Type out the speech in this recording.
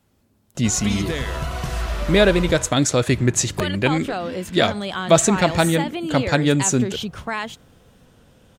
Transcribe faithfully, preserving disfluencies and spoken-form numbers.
die sie mehr oder weniger zwangsläufig mit sich bringen. Denn ja, was sind Kampagnen? Kampagnen sind